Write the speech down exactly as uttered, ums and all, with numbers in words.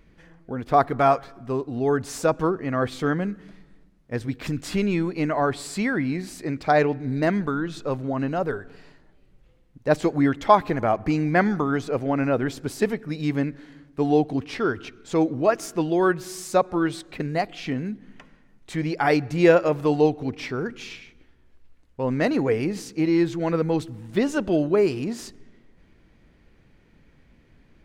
We're going to talk about the Lord's Supper in our sermon as we continue in our series entitled Members of One Another. That's what we are talking about, being members of one another, specifically even the local church. So what's the Lord's Supper's connection to the idea of the local church? Well, in many ways, it is one of the most visible ways